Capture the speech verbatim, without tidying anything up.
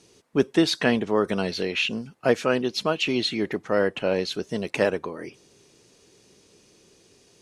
With this kind of organization, I find it's much easier to prioritize within a category.